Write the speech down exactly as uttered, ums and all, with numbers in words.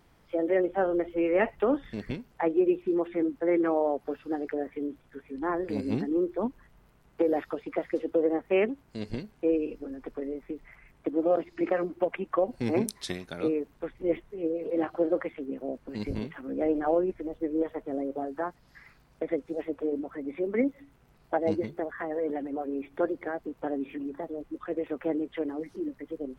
se han realizado una serie de actos. Uh-huh. Ayer hicimos en pleno pues una declaración institucional del uh-huh. Ayuntamiento de las cositas que se pueden hacer. Uh-huh. Eh, bueno, te puedo decir, te puedo explicar un poquito uh-huh. ¿eh? Sí, claro. eh, pues este, el acuerdo que se llegó, pues uh-huh. desarrollar en la O I unas medidas hacia la igualdad efectivas entre mujeres y hombres. Para uh-huh. ellos trabajar en la memoria histórica, para visibilizar a las mujeres lo que han hecho en la O I y lo que quieren